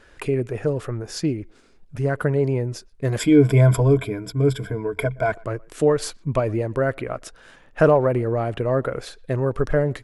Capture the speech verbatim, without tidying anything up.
located the hill from the sea. The Acarnanians and a few of the Amphilochians, most of whom were kept back by force by the Ambraciots, had already arrived at Argos, and were preparing to